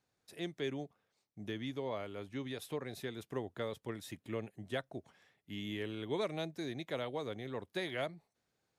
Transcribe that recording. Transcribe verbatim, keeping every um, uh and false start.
en Perú debido a las lluvias torrenciales provocadas por el ciclón Yaku. Y el gobernante de Nicaragua, Daniel Ortega,